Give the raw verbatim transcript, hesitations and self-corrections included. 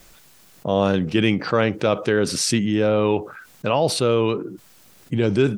on getting cranked up there as a C E O. And also, you know, th-